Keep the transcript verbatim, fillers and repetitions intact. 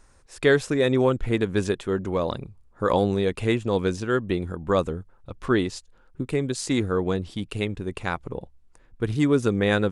Scarcely anyone paid a visit to her dwelling, her only occasional visitor being her brother, a priest, who came to see her when he came to the capital. But he was a man of